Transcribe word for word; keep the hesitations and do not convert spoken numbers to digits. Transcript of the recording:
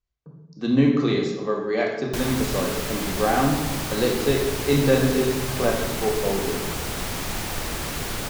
The nucleus of a reactive lymphocyte becomes round, elliptic, indented, cleft, or folded.